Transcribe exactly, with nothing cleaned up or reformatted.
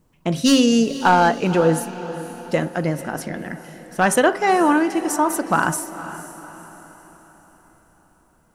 And he uh, enjoys dan- a dance class here and there. So I said, okay, why don't we take a salsa class?